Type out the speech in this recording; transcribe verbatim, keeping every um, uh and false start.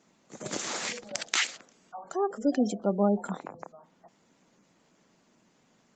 как выглядит бабайка